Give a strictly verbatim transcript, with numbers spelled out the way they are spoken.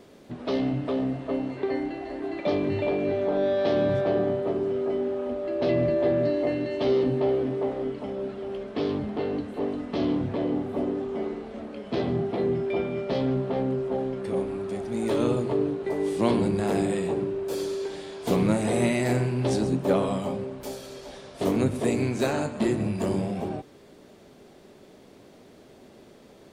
From the night, from the hands of the dark, from the things I didn't know.